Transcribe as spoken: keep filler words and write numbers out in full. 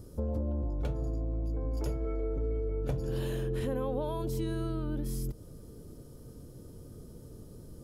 And I want you to stay.